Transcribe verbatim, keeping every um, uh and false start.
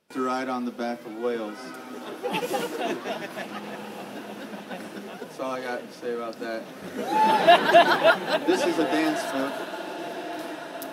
To ride on the back of whales. That's all I got to say about that. This is a dance book.